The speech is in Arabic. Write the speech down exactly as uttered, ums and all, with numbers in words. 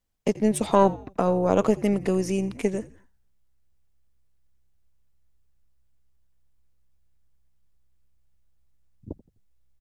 اتنين صحاب او علاقة اتنين متجوزين كده.